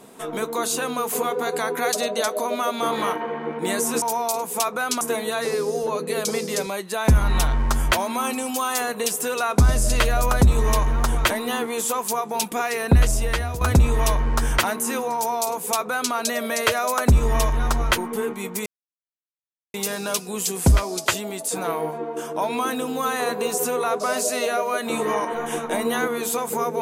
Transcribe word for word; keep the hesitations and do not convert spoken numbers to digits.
Me koshe me fu apeka kraje dia koma mama. Me sis oh fa be master ya e wo ge media my giant. O mani mo ya dey still abansi ya wani ho. Enya bi so for bompaye next year ya wani ho. Until wo fa be mane me ya wani ho. Ope bibi Yena gusu fa with Jimmy now. O mani mo ya dey still abansi ya wani ho. Enya bi so for